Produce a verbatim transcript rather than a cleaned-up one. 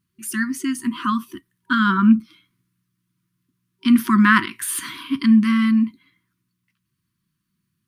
services and health um, informatics. And then